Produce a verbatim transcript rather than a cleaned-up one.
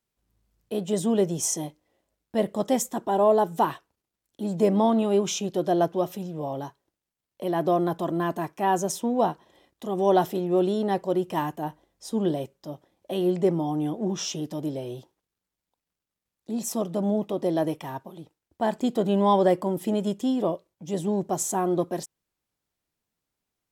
E Gesù le disse: per cotesta parola va, il demonio è uscito dalla tua figliuola. E la donna, tornata a casa sua, trovò la figliuolina coricata sul letto e il demonio uscito di lei. Il sordomuto della Decapoli. Partito di nuovo dai confini di Tiro, Gesù, passando per